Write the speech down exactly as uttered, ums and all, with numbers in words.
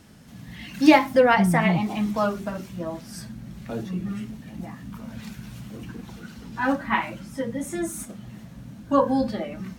Yeah, the right side and, and both both heels. Both heels. Mm-hmm. Yeah. Okay, so this is what we'll do.